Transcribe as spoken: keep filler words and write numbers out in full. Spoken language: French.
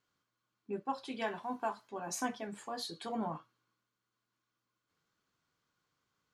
Le Portugal remporte pour la cinquième fois ce tournoi.